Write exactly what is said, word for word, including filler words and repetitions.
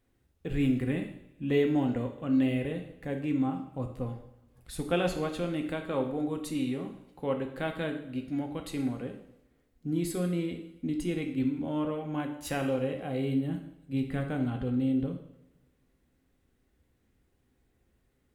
ringre le mondo onere ka gima otho. Tsoukalas wacho ni kaka obwongo tiyo kod kaka gik moko timore nyiso ni nitiere gimoro machalore ahinya gi kaka ng'ato nindo